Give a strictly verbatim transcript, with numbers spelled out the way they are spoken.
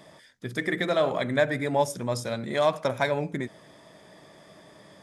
تفتكر كده لو اجنبي جه مصر مثلا، ايه اكتر حاجه ممكن